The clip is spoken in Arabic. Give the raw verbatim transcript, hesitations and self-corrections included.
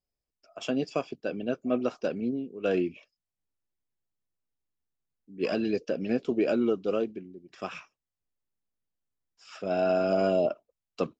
عشان يدفع في التأمينات مبلغ تأميني قليل، بيقلل التأمينات وبيقلل الضرايب اللي بيدفعها. ف طب